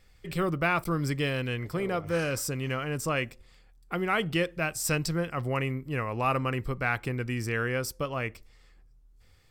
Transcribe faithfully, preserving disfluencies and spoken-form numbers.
take care of the bathrooms again and clean up this. And, you know, and it's like, I mean, I get that sentiment of wanting, you know, a lot of money put back into these areas, but like,